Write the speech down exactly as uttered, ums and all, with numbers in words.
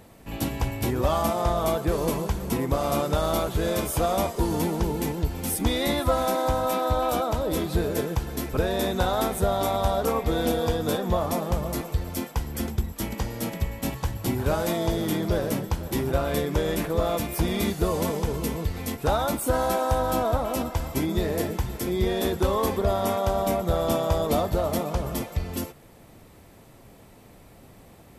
Láďo, ty manažer sa usmievaj, že pre nás zarobené má. I hrajme, i hrajme chlapci do tanca, i nech je dobrá nálada.